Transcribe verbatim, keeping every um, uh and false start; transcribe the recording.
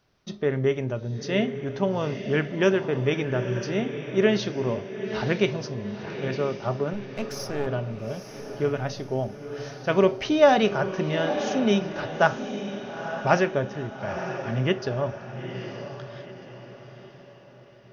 삼십 배를 매긴다든지 유통은 십팔 배를 매긴다든지 이런 식으로 다르게 형성됩니다. 그래서 답은 X라는 걸 기억을 하시고, 자, 그리고 피이알이 같으면 순이익이 같다. 맞을까요? 틀릴까요? 아니겠죠.